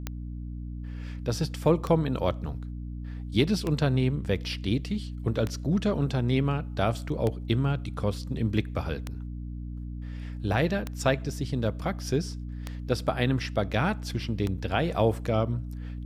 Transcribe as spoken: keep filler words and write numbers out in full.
Das ist vollkommen in Ordnung. Jedes Unternehmen wächst stetig und als guter Unternehmer darfst du auch immer die Kosten im Blick behalten. Leider zeigt es sich in der Praxis, dass bei einem Spagat zwischen den drei Aufgaben